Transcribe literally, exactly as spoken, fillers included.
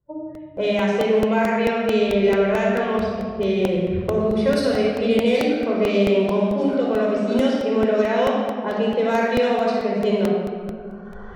eh, hacer un barrio que la verdad estamos eh, orgullosos de vivir en él, porque en conjunto con los vecinos hemos logrado a que este barrio vaya creciendo.